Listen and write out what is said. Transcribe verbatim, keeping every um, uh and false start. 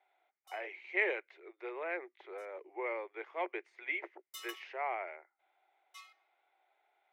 I heard the land uh, where the hobbits live, the Shire.